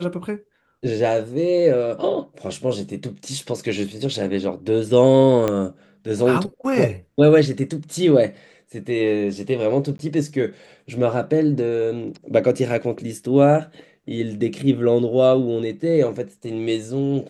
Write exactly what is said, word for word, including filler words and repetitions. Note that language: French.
à peu près? J'avais, heu, franchement, j'étais tout petit, je pense que je suis sûr, j'avais genre deux ans, heu, deux ans ou Ah trois ans. ouais! Ouais, ouais, j'étais tout petit, ouais. C'était, heu, j'étais vraiment tout petit parce que je me rappelle de, mmh, bah, quand ils racontent l'histoire, ils décrivent l'endroit où on était et en fait, c'était une maison